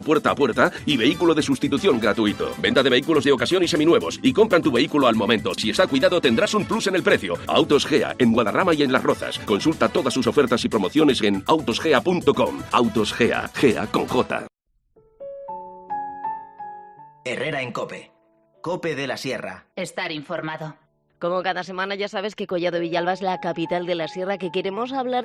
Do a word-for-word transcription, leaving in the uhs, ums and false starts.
puerta a puerta y vehículo de sustitución gratuito. Venta de vehículos de ocasión y seminuevos y compran tu vehículo al momento. Si está cuidado tendrás un plus en el precio. Autos Gea, en Guadarrama y en Las Rozas. Consulta todas sus ofertas y promociones en autos gea punto com. Autos Gea, Gea con J. Herrera en COPE. COPE de la Sierra. Estar informado. Como cada semana ya sabes que Collado Villalba es la capital de la Sierra, que queremos hablar